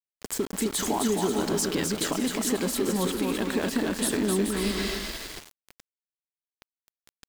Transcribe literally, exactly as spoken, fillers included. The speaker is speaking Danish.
Vi tror, vi ved, hvad der sker. Vi tror, vi kan sætte os ud af vores bil og køre til at besøge nogen.